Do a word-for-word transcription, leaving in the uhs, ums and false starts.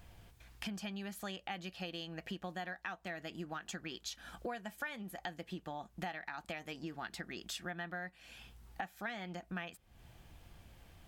continuously educating the people that are out there that you want to reach, or the friends of the people that are out there that you want to reach. Remember, a friend might